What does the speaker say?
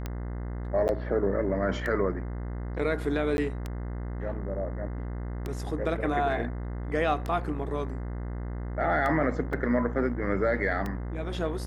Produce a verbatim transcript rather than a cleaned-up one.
خلاص حلو، يلا ماشي، حلوة دي. ايه رايك في اللعبه دي؟ جامدة، لا جامدة. بس خد بالك يلا كده انا ايه. جاي اقطعك المره دي. لا يا عم، انا سبتك المرة اللي فاتت بمزاجي يا عم. يا باشا بص